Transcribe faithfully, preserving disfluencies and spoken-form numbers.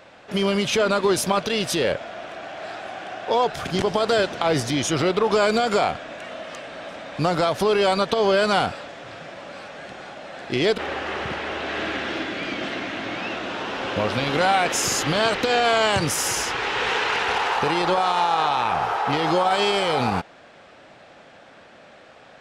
Мимо мяча ногой, смотрите. Оп, не попадает. А здесь уже другая нога. Нога Флориана Товена. И это... Можно играть. Мертенс. три-два. Игуаин.